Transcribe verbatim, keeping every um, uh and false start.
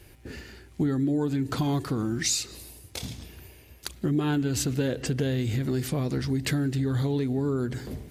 We are more than conquerors. Remind us of that today, Heavenly Father, as we turn to your holy word.